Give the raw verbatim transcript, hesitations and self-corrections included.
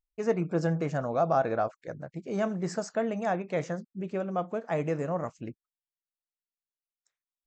कैसे रिप्रेजेंटेशन होगा bar graph के अंदर, ठीक है। ये हम डिस्कस कर लेंगे आगे क्वेश्चन भी, केवल मैं आपको एक आइडिया दे रहा हूँ रफली।